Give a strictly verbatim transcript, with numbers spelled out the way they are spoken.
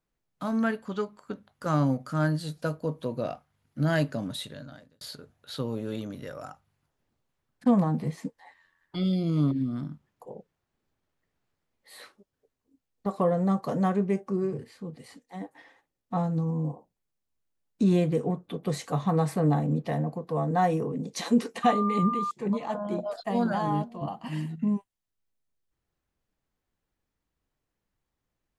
あんまり孤独感を感じたことがないかもしれないです。そういう意味では。そうなんですね。うん。こう、そうだからなんか、なるべく、そうですね。あの、家で夫としか話さないみたいなことはないように、ちゃんと対面で人に会っていきたいそうなんですなとは、ね。うん